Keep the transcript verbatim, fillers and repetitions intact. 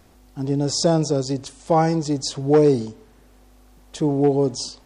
And in a sense, as it finds its way towards